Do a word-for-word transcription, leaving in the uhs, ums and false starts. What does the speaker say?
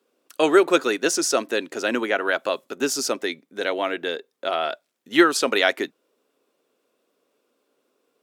Oh, real quickly, this is something, because I know we got to wrap up, but this is something that I wanted to, uh, you're somebody I could